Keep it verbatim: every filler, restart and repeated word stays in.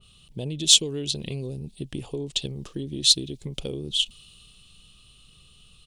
Many disorders in England it behoved him previously to compose.